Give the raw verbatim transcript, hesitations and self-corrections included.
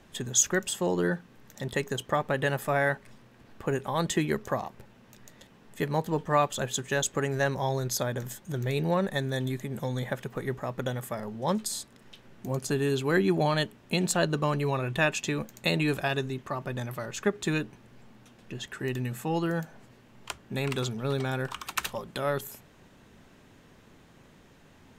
to the scripts folder and take this prop identifier, put it onto your prop. If you have multiple props, I suggest putting them all inside of the main one, and then you can only have to put your prop identifier once. Once it is where you want it, inside the bone you want it attached to, and you have added the prop identifier script to it, just create a new folder. Name doesn't really matter. Call it Darth.